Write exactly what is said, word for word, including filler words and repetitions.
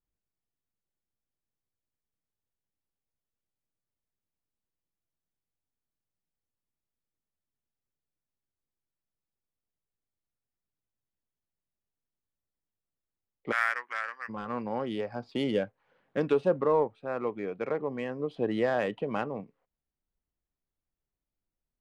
Claro, claro, mi hermano, no, y es así ya. Entonces, bro, o sea, lo que yo te recomiendo sería, eche mano,